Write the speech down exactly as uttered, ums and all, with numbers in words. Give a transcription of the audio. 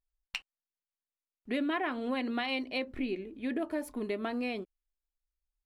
Dwe mar ang'wen ma en April yudo ka skunde mang'eny